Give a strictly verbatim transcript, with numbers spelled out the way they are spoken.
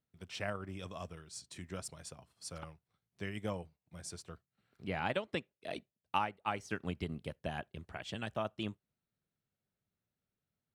the charity of others to dress myself. So there you go, my sister. Yeah, I don't think I I, I certainly didn't get that impression. I thought the